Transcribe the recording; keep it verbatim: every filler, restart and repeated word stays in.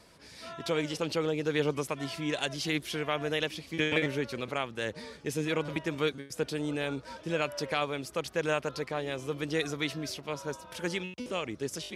i człowiek gdzieś tam ciągle nie dowierza do ostatnich chwil, a dzisiaj przeżywamy najlepsze chwile w moim życiu, naprawdę. Jestem rodowitym Stoczeninem, tyle lat czekałem, sto cztery lata czekania, zdobyliśmy mistrzostwo, przychodzimy do historii, to jest coś